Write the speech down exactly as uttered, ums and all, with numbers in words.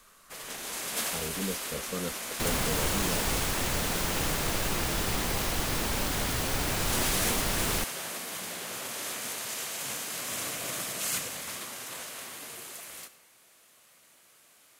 algunas personas que son todavía